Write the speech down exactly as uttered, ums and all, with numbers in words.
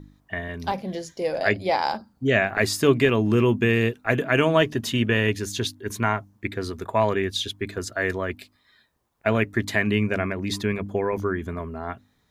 and I can just do it. I, yeah. Yeah. I still get a little bit. I, I don't like the tea bags. It's just, it's not because of the quality. It's just because I like, I like pretending that I'm at least doing a pour over, even though I'm not.